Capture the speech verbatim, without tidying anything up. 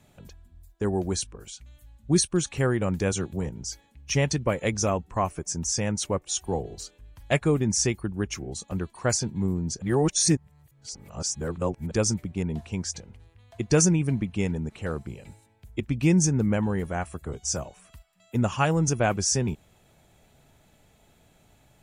There were whispers. Whispers carried on desert winds, chanted by exiled prophets in sand-swept scrolls, echoed in sacred rituals under crescent moons. Your doesn't begin in Kingston. It doesn't even begin in the Caribbean. It begins in the memory of Africa itself, in the highlands of Abyssinia.